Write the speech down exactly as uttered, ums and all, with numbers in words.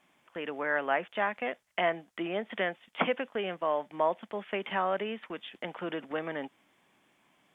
to wear a life jacket, and the incidents typically involve multiple fatalities, which included women and